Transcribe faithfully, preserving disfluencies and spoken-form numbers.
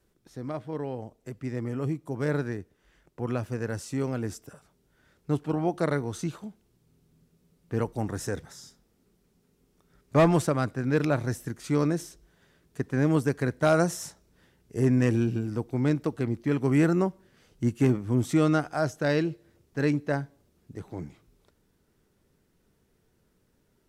semáforo epidemiológico verde por la Federación al Estado. Nos provoca regocijo, pero con reservas. Vamos a mantener las restricciones que tenemos decretadas en el documento que emitió el gobierno y que funciona hasta el treinta de junio.